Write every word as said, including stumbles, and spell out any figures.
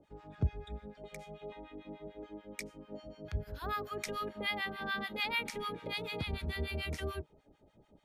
ख्वाब टूटे, वादे टूटे, दिल ये टूट